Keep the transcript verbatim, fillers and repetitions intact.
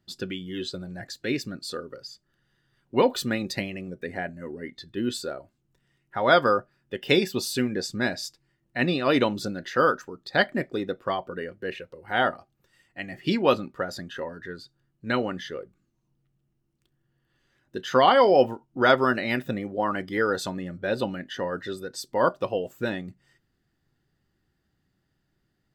to be used in the next basement service, Wilkes maintaining that they had no right to do so. However, the case was soon dismissed. Any items in the church were technically the property of Bishop O'Hara, and if he wasn't pressing charges, no one should. The trial of Reverend Anthony Warner-Giras on the embezzlement charges that sparked the whole thing